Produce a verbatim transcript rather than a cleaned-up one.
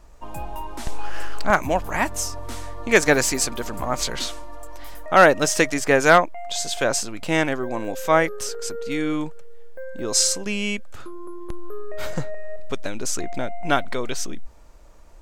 Ah, more rats? You guys gotta see some different monsters. Alright, let's take these guys out just as fast as we can. Everyone will fight, except you. You'll sleep. Put them to sleep, not, not go to sleep.